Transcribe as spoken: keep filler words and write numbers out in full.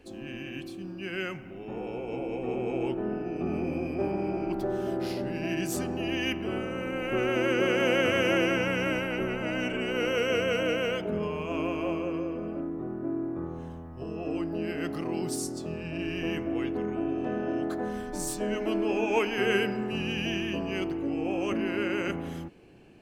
не могут жизни берега. О, не грусти, мой друг, земное минет горе.